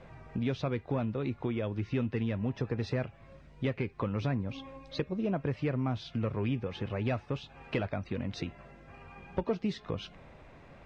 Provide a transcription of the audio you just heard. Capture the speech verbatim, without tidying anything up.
Dios sabe cuándo, y cuya audición tenía mucho que desear, ya que, con los años, se podían apreciar más los ruidos y rayazos que la canción en sí. Pocos discos